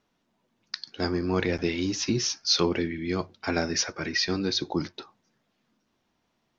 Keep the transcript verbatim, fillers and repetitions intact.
La memoria de Isis sobrevivió a la desaparición de su culto.